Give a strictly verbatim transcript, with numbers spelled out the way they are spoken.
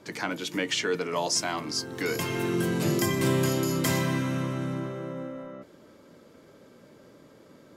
to kind of just make sure that it all sounds good.